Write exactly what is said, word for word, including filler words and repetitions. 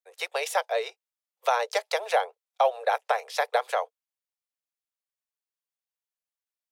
chiếc máy xắt ấy và chắc chắn rằng ông đã tàn sát đám rau.